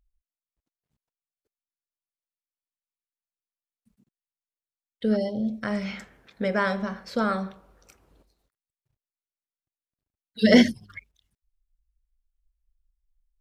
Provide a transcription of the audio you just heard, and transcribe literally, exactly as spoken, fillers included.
对，哎，没办法，算了。对，